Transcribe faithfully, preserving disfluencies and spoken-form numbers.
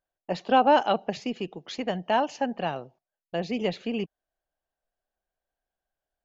Es troba al Pacífic occidental central: les illes Filipines.